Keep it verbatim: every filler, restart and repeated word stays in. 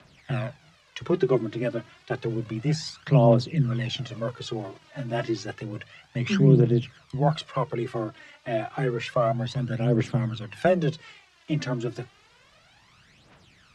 uh, to put the government together, that there would be this clause in relation to Mercosur, and that is that they would make sure mm-hmm. that it works properly for uh, Irish farmers and that Irish farmers are defended in terms of the